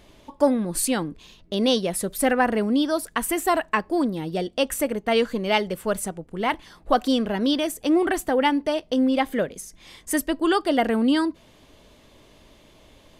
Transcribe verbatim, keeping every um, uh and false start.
Conmoción. En ella se observa reunidos a César Acuña y al exsecretario general de Fuerza Popular, Joaquín Ramírez, en un restaurante en Miraflores. Se especuló que la reunión